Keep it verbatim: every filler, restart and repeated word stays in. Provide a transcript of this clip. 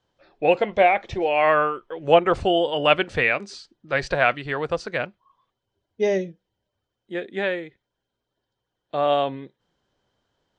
Welcome back to our wonderful eleven fans. Nice to have you here with us again. Yay. Y- yay. Um,